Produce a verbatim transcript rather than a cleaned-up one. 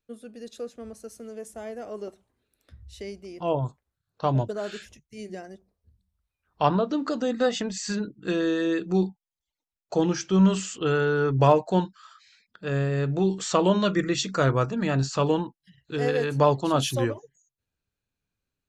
bir de çalışma masasını vesaire alır. Şey değil. Aa, O tamam. kadar da küçük değil yani. Anladığım kadarıyla şimdi sizin e, bu konuştuğunuz e, balkon e, bu salonla birleşik galiba değil mi? Yani salon Evet. e, balkona Şimdi açılıyor. salon